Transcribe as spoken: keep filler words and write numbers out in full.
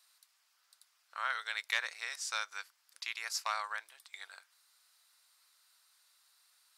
Alright, we're going to get it here, so the D D S file rendered, you're going to